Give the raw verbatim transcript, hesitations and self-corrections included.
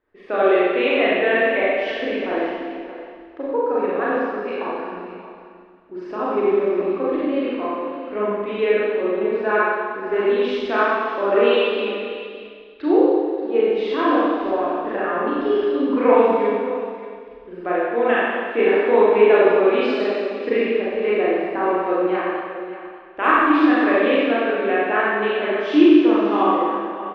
So lesene deske škripale. Pokukal je malo skozi okno. V sobi je bilo veliko pridelkov, krompir, koruza, zelišča, orehi. Tu je dišalo po travnikih in grozdju. Z balkona si lahko ogledal dvorišče, sredi katerega je stal vodnjak. Ta hišna kraljestva so bila zanj nekaj čisto novega.